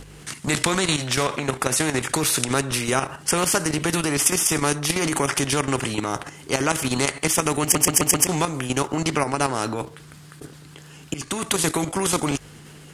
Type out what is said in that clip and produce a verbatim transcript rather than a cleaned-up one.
Nel pomeriggio, in occasione del corso di magia, sono state ripetute le stesse magie di qualche giorno prima e alla fine è stato concesso a un bambino un diploma da mago. Il tutto si è concluso con il